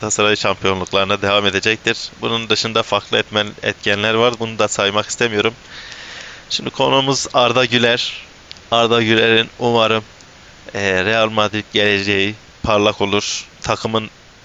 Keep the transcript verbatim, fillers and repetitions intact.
Galatasaray şampiyonluklarına devam edecektir. Bunun dışında farklı etmen, etkenler var. Bunu da saymak istemiyorum. Şimdi konumuz Arda Güler. Arda Güler'in umarım e, Real Madrid geleceği parlak olur. Takımın